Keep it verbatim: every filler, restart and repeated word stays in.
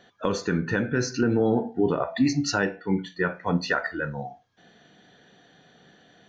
Aus dem Tempest Le Mans wurde ab diesem Zeitpunkt der Pontiac Le Mans.